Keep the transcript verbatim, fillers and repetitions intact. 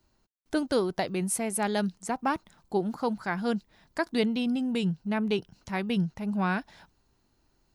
Tương tự tại bến xe Gia Lâm, Giáp Bát cũng không khá hơn. Các tuyến đi Ninh Bình, Nam Định, Thái Bình, Thanh Hóa